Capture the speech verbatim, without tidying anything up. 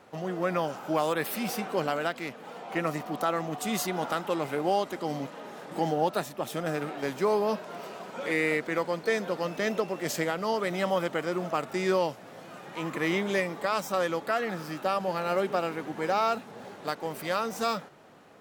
Muy buenos jugadores físicos, la verdad que, que nos disputaron muchísimo, tanto los rebotes como, como otras situaciones del, del juego. Eh, pero contento, contento porque se ganó, veníamos de perder un partido increíble en casa de local y necesitábamos ganar hoy para recuperar la confianza.